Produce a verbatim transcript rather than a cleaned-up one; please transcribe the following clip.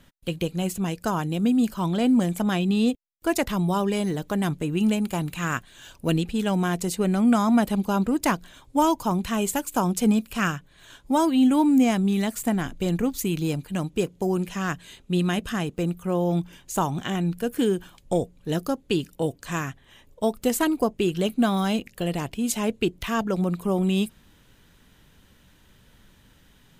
เด็กๆในสมัยก่อนเนี่ยไม่มีของเล่นเหมือนสมัยนี้ก็จะทำว่าวเล่นแล้วก็นำไปวิ่งเล่นกันค่ะวันนี้พี่เรามาจะชวนน้องๆมาทำความรู้จักว่าวของไทยสักสองชนิดค่ะว่าวอีลุ่มเนี่ยมีลักษณะเป็นรูปสี่เหลี่ยมขนมเปียกปูนค่ะมีไม้ไผ่เป็นโครงสองอันก็คืออกแล้วก็ปีกอกค่ะอกจะสั้นกว่าปีกเล็กน้อยกระดาษที่ใช้ปิดทาบลงบนโครงนี้